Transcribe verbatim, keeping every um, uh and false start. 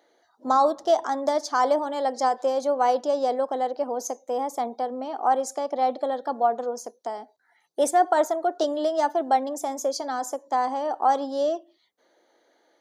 Mouth के अंदर छाले होने लग जाते हैं जो वाइट या येलो कलर के हो सकते हैं सेंटर में, और इसका एक रेड कलर का बॉर्डर हो सकता है। इसमें पर्सन को टिंगलिंग या फिर बर्निंग सेंसेशन आ सकता है, और ये